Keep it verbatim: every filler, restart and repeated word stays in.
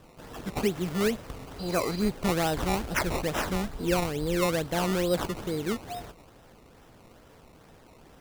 icyo gihe uritabaza association yanyu y'abadamu b'abashoferi